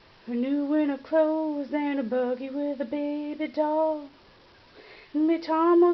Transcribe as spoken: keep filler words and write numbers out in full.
Her new winter clothes and a buggy with a baby doll. And me Tom